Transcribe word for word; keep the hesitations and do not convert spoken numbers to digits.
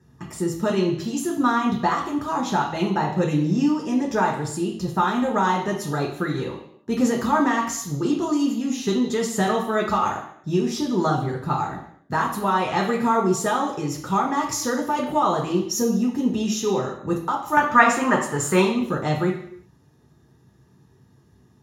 X is putting peace of mind back in car shopping by putting you in the driver's seat to find a ride that's right for you. Because at CarMax, we believe you shouldn't just settle for a car. You should love your car. That's why every car we sell is CarMax certified quality, so you can be sure, with upfront pricing that's the same for every